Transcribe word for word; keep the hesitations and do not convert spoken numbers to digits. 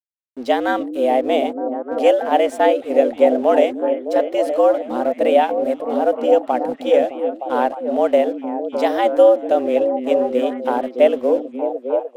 ᱡᱟᱱᱟᱢ ᱮᱭᱟᱭ ᱢᱮ ᱜᱮᱞ ᱟᱨᱮ ᱥᱟᱭ ᱤᱨᱟᱹᱞ ᱜᱮᱞ ᱢᱚᱬᱮ ᱪᱷᱚᱛᱛᱤᱥᱜᱚᱲ ᱵᱷᱟᱨᱚᱛ ᱨᱮᱭᱟᱜ ᱢᱤᱫ ᱵᱷᱟᱨᱚᱛᱤᱭᱚ ᱯᱟᱴᱷᱚᱠᱤᱭᱟᱹ ᱟᱨ ᱢᱚᱰᱮᱞ ᱡᱟᱦᱟᱸᱭ ᱫᱚ ᱛᱟᱹᱢᱤᱞ, ᱦᱤᱱᱫᱤ ᱟᱨ ᱛᱮᱞᱮᱜᱩ